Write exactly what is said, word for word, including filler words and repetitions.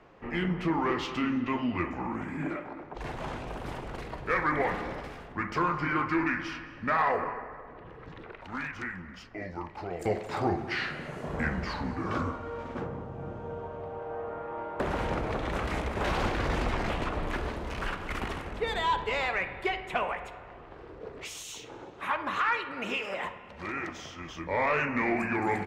Interesting delivery. Everyone, return to your duties, now! Greetings, Overcrawl. Approach, intruder. Get out there and get to it! Shh! I'm hiding here! This is an... I know you're a...